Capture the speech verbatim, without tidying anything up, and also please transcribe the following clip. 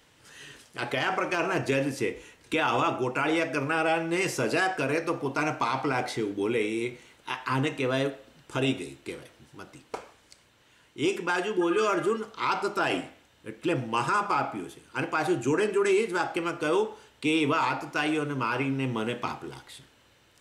આ કયા પ્રકારના જજ છે કે આવા ગોટાળિયા કરનારાને સજા કરે તો પોતાને પાપ લાગશે એવું બોલે, એ આને કહેવાય ફરી ગઈ કહેવાય મતી. એક બાજુ બોલ્યો અર્જુન આતતાઈ એટલે મહાપાપીઓ છે, અને પાછું જોડે જોડે એ જ વાક્યમાં કહ્યું કે એવા આતતાઈઓને મારીને મને પાપ લાગશે.